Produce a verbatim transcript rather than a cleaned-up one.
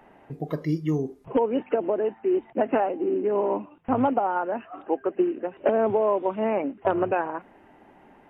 ปกติอยู่โควิดก็บ่ได้ติดและขายดีอยู่ธรรมดานะปกตินะเออบ่บ่แห้งธรรมดา